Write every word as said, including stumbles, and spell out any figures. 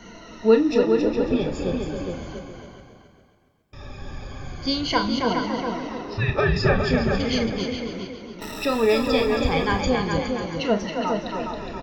文者变现，今上末了，众人见采纳见解，这才告退。